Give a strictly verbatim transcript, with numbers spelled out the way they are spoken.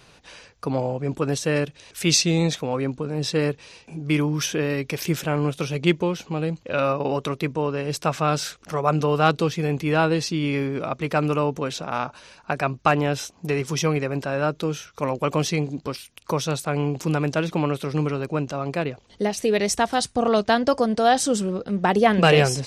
como bien pueden ser phishings, como bien pueden ser virus eh, que cifran nuestros equipos, ¿vale? Eh, otro tipo de estafas robando datos, identidades y aplicándolo pues a, a campañas de difusión y de venta de datos, con lo cual consiguen pues cosas tan fundamentales como nuestros números de cuenta bancaria. Las ciberestafas, por lo tanto, con todas sus variantes. Variantes.